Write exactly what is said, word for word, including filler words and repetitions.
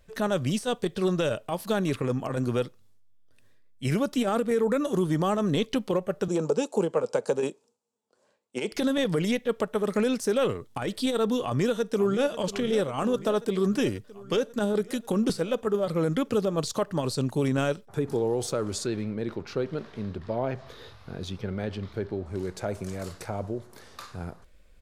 க்கான விசா பெற்றிருந்த ஆப்கானியர்களும் அடங்குவர். இருபத்தி ஆறு பேருடன் ஒரு விமானம் நேற்று புறப்பட்டது என்பது குறிப்பிடத்தக்கது. ஏற்கனவே வெளியேற்றப்பட்டவர்களில் சிலர் ஐக்கிய அரபு அமீரகத்தில் உள்ள ஆஸ்திரேலிய ராணுவ தளத்திலிருந்து பெர்த் நகருக்கு கொண்டு செல்லப்படுவார்கள் என்று பிரதமர் ஸ்காட் மாரிசன் கூறினார். People are also receiving medical treatment in Dubai. As you can imagine, people who were taking out of Kabul.